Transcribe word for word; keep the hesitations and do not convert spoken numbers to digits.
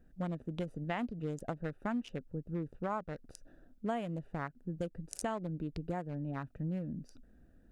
One of the disadvantages of her friendship with Ruth Roberts lay in the fact that they could seldom be together in the afternoons.